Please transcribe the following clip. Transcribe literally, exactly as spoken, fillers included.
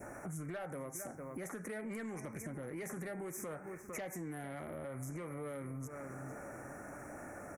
взглядываться. Если треб... Не нужно присматривать. Если требуется тщательно взгляд...